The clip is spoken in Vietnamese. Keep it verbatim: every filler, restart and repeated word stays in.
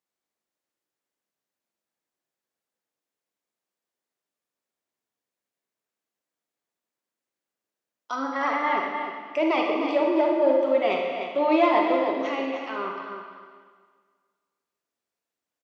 Ờ, à, à, cái này cũng giống giống như tui nè. Tui á là tui cũng hay, ờ